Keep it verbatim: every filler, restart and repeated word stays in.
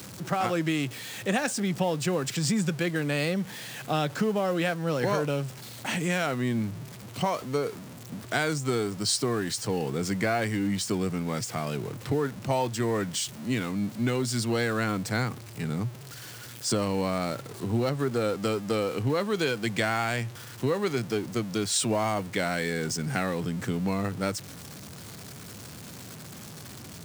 Probably be. It has to be Paul George because he's the bigger name. Uh, Kumar, we haven't really well, heard of. Yeah, I mean, Paul, the as the the story's told, as a guy who used to live in West Hollywood, poor Paul George, you know, knows his way around town. You know, so uh, whoever the the the whoever the the guy, whoever the the the, the suave guy is in Harold and Kumar, that's.